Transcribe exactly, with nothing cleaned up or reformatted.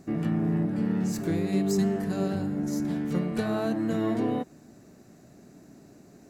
Scrapes and cuts from God knows.